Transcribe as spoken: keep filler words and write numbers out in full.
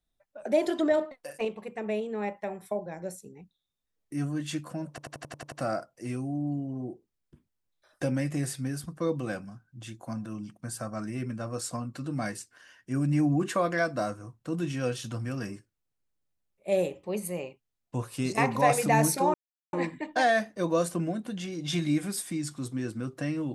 Dentro do meu tempo, que também não é tão folgado assim, né? Eu vou te contar, eu também tenho esse mesmo problema de quando eu começava a ler, me dava sono e tudo mais. Eu uni o útil ao agradável. Todo dia antes de dormir eu leio. É, pois é. Porque Já eu que vai me gosto dar sono, muito. É, eu gosto muito de, de livros físicos mesmo. Eu tenho